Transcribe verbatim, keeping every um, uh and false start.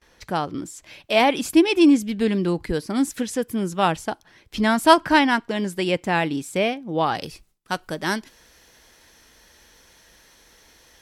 kaldınız. Eğer istemediğiniz bir bölümde okuyorsanız, fırsatınız varsa, finansal kaynaklarınız da yeterliyse, vay, hakikaten